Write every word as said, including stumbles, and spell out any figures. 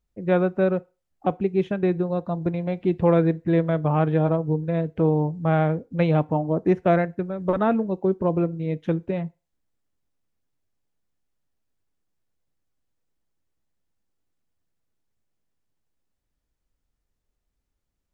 ज़्यादातर अप्लीकेशन दे दूंगा कंपनी में कि थोड़ा दिन के लिए मैं बाहर जा रहा हूँ घूमने, तो मैं नहीं आ पाऊंगा, तो इस कारण से मैं बना लूंगा, कोई प्रॉब्लम नहीं है, चलते हैं।